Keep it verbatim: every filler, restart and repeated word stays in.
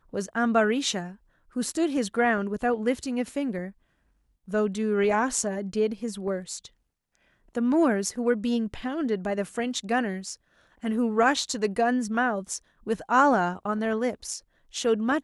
was Ambarisha, who stood his ground without lifting a finger, though Duryasa did his worst. The Moors, who were being pounded by the French gunners, and who rushed to the guns' mouths with Allah on their lips, showed much